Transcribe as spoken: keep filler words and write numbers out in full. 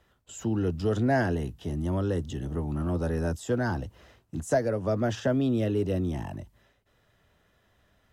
sul giornale che andiamo a leggere, proprio una nota redazionale, il Sakharov a Masciamini e alle iraniane.